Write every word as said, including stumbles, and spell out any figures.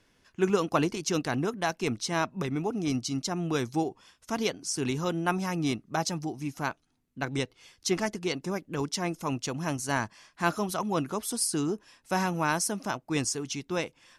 Lực lượng quản lý thị trường cả nước đã kiểm tra bảy mươi mốt nghìn chín trăm mười vụ, phát hiện xử lý hơn năm mươi hai nghìn ba trăm vụ vi phạm. Đặc biệt, triển khai thực hiện kế hoạch đấu tranh phòng chống hàng giả, hàng không rõ nguồn gốc xuất xứ và hàng hóa xâm phạm quyền sở hữu trí tuệ,